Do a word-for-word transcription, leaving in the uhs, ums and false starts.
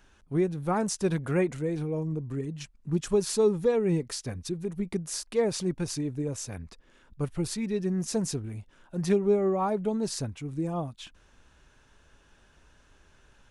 We advanced at a great rate along the bridge, which was so very extensive that we could scarcely perceive the ascent, but proceeded insensibly until we arrived on the centre of the arch.